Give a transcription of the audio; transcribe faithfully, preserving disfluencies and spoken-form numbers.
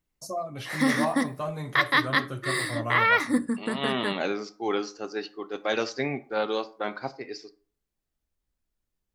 Wasser, 'ne Stunde warten und dann den Kaffee, dann wird der Körper von alleine wach. Mm, also, das ist gut, das ist tatsächlich gut, weil das Ding, da du hast beim Kaffee ist es